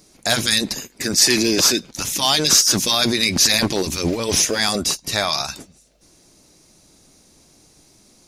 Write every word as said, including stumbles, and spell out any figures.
Avent considers it the finest surviving example of a Welsh round tower.